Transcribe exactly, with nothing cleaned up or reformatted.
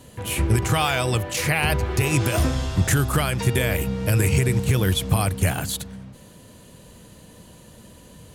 The trial of Chad Daybell from True Crime Today and the Hidden Killers podcast.